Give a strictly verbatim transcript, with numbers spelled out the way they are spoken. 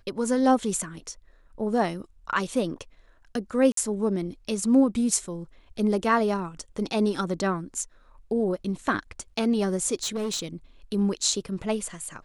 It was a lovely sight, although, I think, a graceful woman is more beautiful in La Galliard than any other dance, or, in fact, any other situation in which she can place herself.